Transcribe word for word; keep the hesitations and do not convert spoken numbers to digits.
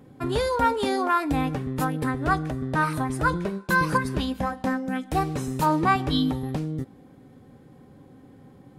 On you, on you, on neck, boy, I'm like a horse, like a horse, me thought I'm right then, almighty.